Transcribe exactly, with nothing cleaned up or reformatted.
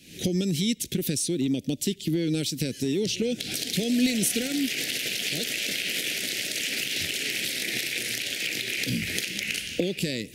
Velkommen hit, professor i matematikk ved Universitetet i Oslo, Tom Lindstrøm. Takk. Ok.